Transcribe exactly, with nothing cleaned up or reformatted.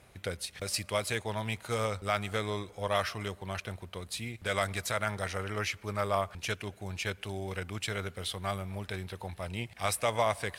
Situația economică la nivelul orașului o cunoaștem cu toții, de la înghețarea angajărilor și până la încetul cu încetul reducere de personal în multe dintre companii. Asta va afecta